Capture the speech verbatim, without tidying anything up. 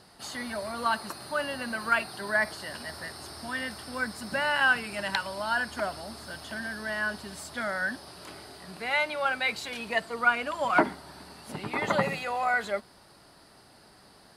Make sure your oarlock is pointed in the right direction. If it's pointed towards the bow, you're going to have a lot of trouble. So turn it around to the stern. And then you want to make sure you get the right oar. So usually the oars are